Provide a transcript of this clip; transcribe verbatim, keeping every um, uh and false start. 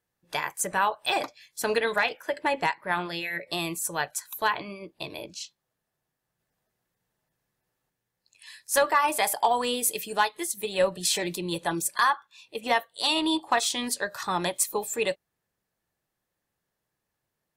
that's about it. So I'm going to right click my background layer and select Flatten Image. So guys, as always, if you like this video, be sure to give me a thumbs up. If you have any questions or comments, feel free to